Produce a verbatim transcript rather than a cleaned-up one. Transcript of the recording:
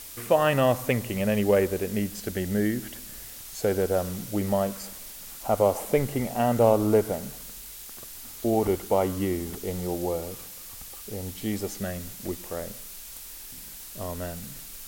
refine our thinking in any way that it needs to be moved, so that um, we might have our thinking and our living ordered by you in your word. In Jesus' name we pray. Amen.